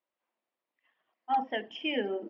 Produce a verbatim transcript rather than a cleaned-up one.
Also, too,